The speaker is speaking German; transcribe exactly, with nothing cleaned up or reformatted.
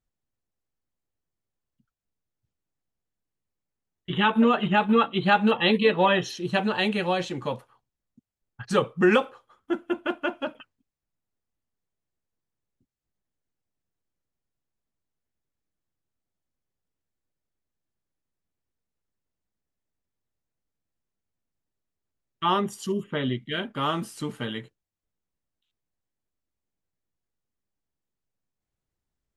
Ich habe nur, ich habe nur, ich habe nur ein Geräusch. Ich habe nur ein Geräusch im Kopf. Also, blub. Ganz zufällig, gell? Ganz zufällig.